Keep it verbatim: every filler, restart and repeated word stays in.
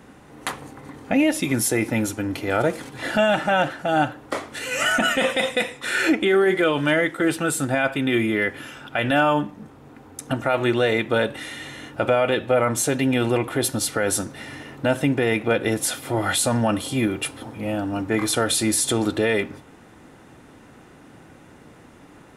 I guess you can say things have been chaotic. Ha ha ha. Here we go. Merry Christmas and Happy New Year. I know I'm probably late but about it, but I'm sending you a little Christmas present. Nothing big, but it's for someone huge. Yeah, my biggest R C still to date.